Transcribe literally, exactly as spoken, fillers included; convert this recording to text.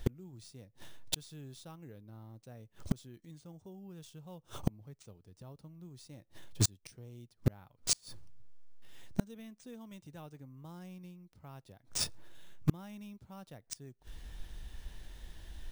路线，就是商人啊在或是运送货物的时候我们会走的交通路线，就是 trade routes。 那这边最后面提到这个 mining project， mining project 是